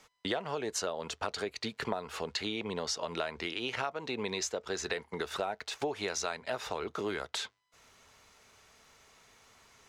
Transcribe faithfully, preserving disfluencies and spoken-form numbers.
Jan Hollitzer und Patrick Diekmann von t Online punkt de haben den Ministerpräsidenten gefragt, woher sein Erfolg rührt.